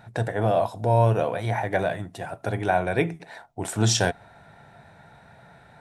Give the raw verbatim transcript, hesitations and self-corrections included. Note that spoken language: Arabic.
تابعي بقى اخبار او اي حاجه، لا انت حاطه رجل على رجل والفلوس شغاله.